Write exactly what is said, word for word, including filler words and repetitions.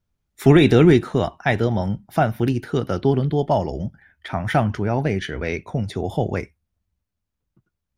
福瑞德瑞克、艾德蒙、范弗利特的多伦多暴龙，场上主要位置为控球后卫。